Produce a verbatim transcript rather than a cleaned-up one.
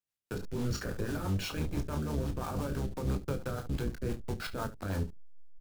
Das Bundeskartellamt schränkt die Sammlung und Bearbeitung von Nutzerdaten durch Facebook stark ein.